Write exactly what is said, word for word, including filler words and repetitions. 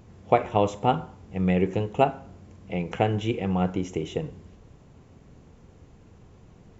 White House Park American Club and Kranji M R T Station